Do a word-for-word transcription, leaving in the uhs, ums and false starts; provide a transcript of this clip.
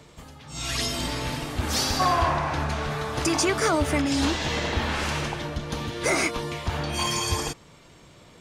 Did you call for me?